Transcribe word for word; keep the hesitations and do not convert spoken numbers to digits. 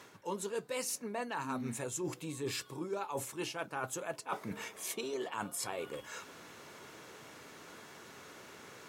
Unsere besten Männer haben versucht, diese Sprüher auf frischer Tat zu ertappen. Fehlanzeige.